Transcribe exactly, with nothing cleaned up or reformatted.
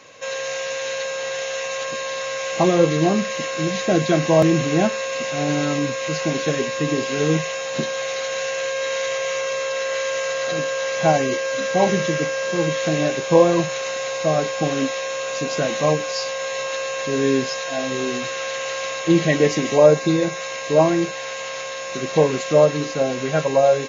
Hello everyone, I'm just going to jump right in here. Um, just going to show you the figures really. Okay, voltage of the voltage coming out the coil, five point six eight volts. There is a incandescent globe here glowing. So the coil is driving, so we have a load